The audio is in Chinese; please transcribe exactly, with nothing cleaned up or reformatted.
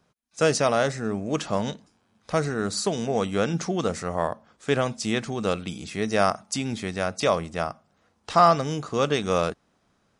再下来是吴承，他是宋末元初的时候非常杰出的理学家、经学家、教育家。他能和这个